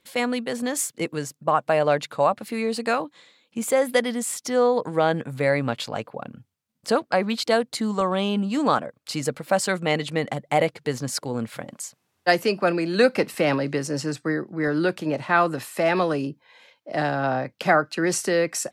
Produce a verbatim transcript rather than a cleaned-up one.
family business. It was bought by a large co-op a few years ago. He says that it is still run very much like one. So I reached out to Lorraine Uhlaner. She's a professor of management at EDHEC Business School in France. I think when we look at family businesses, we're, we're looking at how the family uh, characteristics,